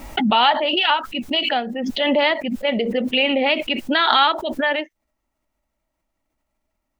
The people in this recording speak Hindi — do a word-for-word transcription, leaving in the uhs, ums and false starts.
बात है कि आप कितने कंसिस्टेंट है, कितने डिसिप्लिन है, कितना आप अपना रिस्क